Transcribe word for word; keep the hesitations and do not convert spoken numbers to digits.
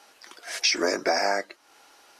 She ran back